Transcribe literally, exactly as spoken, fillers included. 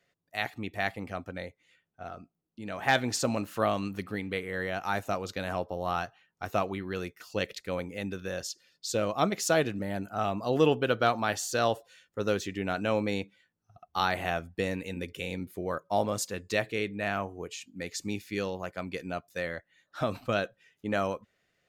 Acme Packing Company. Um, you know, having someone from the Green Bay area, I thought was going to help a lot. I thought we really clicked going into this. So I'm excited, man. Um, a little bit about myself. For those who do not know me, I have been in the game for almost a decade now, which makes me feel like I'm getting up there. Um, but, you know,